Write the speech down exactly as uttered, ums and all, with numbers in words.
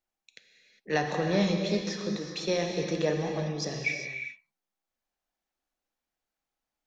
La première épître de Pierre est également en usage.